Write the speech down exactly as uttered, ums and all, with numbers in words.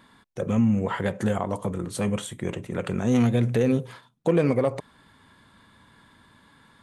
تمام، وحاجات ليها علاقة بالسايبر سيكيورتي. لكن أي مجال تاني، كل المجالات